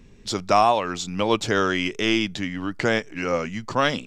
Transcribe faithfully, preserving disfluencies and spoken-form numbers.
of dollars in military aid to uh, Ukraine.